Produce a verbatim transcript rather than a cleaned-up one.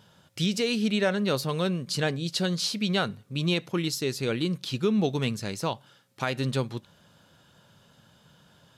디제이 힐이라는 여성은 지난 이천십이 년 미니애폴리스에서 열린 기금 모금 행사에서 바이든 전 부